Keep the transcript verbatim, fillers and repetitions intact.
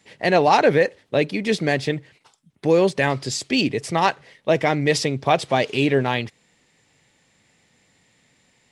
And a lot of it, like you just mentioned, boils down to speed. It's not like I'm missing putts by eight or nine.